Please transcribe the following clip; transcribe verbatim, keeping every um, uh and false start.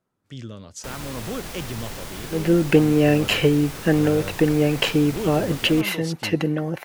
pillanat számomra. Volt egy nap a végén. Little Binyan Cave, a North Binyan Cave are adjacent to the north.